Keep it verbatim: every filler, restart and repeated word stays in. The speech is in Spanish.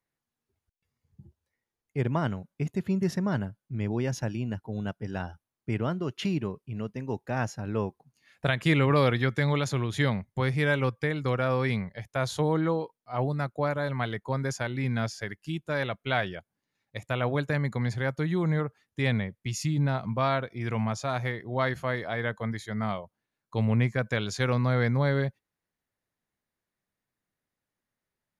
Hermano, este fin de semana me voy a Salinas con una pelada, pero ando chiro y no tengo casa, loco. Tranquilo, brother, yo tengo la solución. Puedes ir al Hotel Dorado Inn. Está solo a una cuadra del malecón de Salinas, cerquita de la playa. Está a la vuelta de mi comisariato junior. Tiene piscina, bar, hidromasaje, wifi, aire acondicionado. Comunícate al cero nueve nueve